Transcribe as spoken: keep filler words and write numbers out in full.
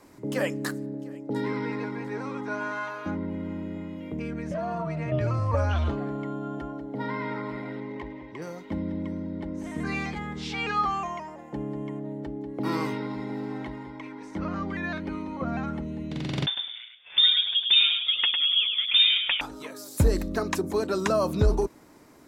Gang. Take time to put the love, no go.